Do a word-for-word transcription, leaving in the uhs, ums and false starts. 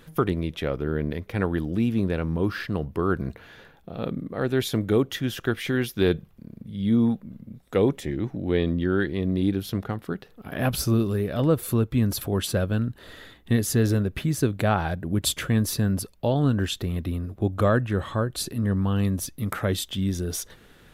comforting each other and, and kind of relieving that emotional burden. Um, are there some go-to scriptures that you go to when you're in need of some comfort? Absolutely. I love Philippians four seven, and it says, "And the peace of God, which transcends all understanding, will guard your hearts and your minds in Christ Jesus."